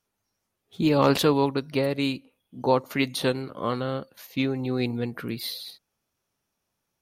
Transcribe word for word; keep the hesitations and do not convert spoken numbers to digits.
He also worked with Gary Gottfriedson on a few new inventories.